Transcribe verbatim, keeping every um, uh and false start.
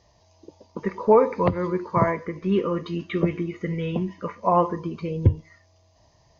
The court order required the D O J to release the names of all the detainees.